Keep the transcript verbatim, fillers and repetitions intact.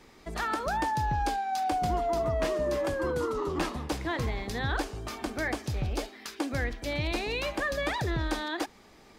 Kalena, birthday, birthday, Kalena.